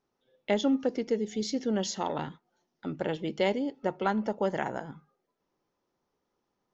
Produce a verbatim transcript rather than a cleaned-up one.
És un petit edifici d'una sola, amb presbiteri, de planta quadrada.